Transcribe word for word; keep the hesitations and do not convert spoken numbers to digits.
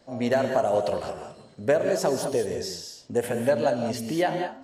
mirar para otro lado. Verles a ustedes defender la amnistía